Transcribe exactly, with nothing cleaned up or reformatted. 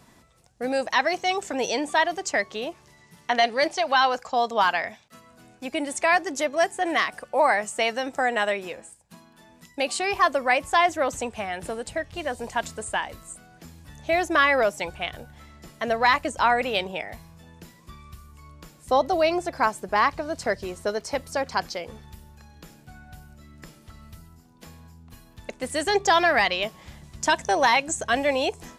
Remove everything from the inside of the turkey, and then rinse it well with cold water. You can discard the giblets and neck, or save them for another use. Make sure you have the right size roasting pan so the turkey doesn't touch the sides. Here's my roasting pan, and the rack is already in here. Fold the wings across the back of the turkey so the tips are touching. If this isn't done already, tuck the legs underneath